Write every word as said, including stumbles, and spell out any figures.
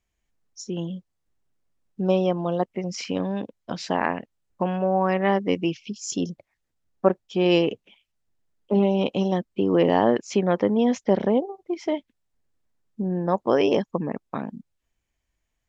Sí, me llamó la atención, o sea, cómo era de difícil, porque eh, en la antigüedad, si no tenías terreno, dice, no podías comer pan.